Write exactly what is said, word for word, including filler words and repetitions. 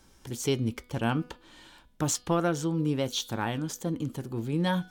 predsednik Trump, pa sporazum ni več trajnosten in trgovina